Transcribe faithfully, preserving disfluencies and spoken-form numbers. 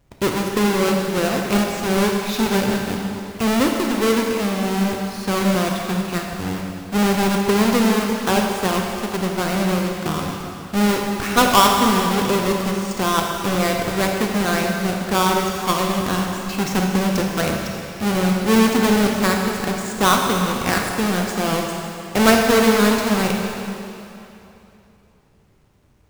It was going well, and so she went with him. And this is really coming so much from Catherine. You know, the abandonment of self to the divine will of God. You know, how often are we able to stop and recognize that God is calling us to something different? You know, we need to get in the practice of stopping and asking ourselves, am I holding on to my